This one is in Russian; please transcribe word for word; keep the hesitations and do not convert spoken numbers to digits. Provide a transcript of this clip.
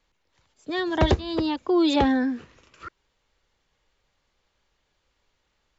С днем рождения, Кузя!